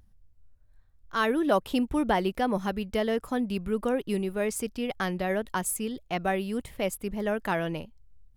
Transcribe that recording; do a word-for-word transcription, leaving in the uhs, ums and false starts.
আৰু লখিমপুৰ বালিকা মহাবিদ্যালয়খন ডিব্ৰুগড় ইউনিভাৰ্ছিটিৰ আণ্ডাৰত আছিল এবাৰ ইয়ুথ ফেষ্টিভেলৰ কাৰণে